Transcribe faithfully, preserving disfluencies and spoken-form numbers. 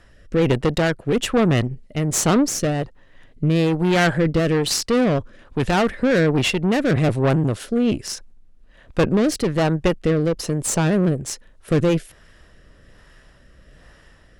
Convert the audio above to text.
braided the dark witch woman, and some said, Nay, we are her debtors still. Without her we should never have won the fleece. But most of them bit their lips in silence, for they